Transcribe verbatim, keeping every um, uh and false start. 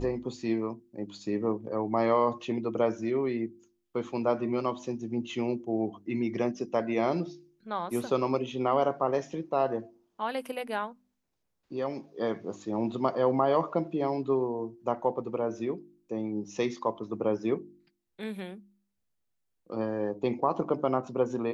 é impossível, é impossível. É o maior time do Brasil e foi fundado em mil novecentos e vinte e um por imigrantes italianos. Nossa. E o seu nome original era Palestra Itália. Olha que legal. E é, um, é, assim, é, um dos, é o maior campeão do, da Copa do Brasil. Tem seis Copas do Brasil. Uhum. É, tem quatro campeonatos brasileiros.